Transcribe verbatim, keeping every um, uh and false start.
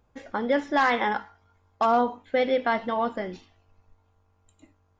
on this line are operated by Northern.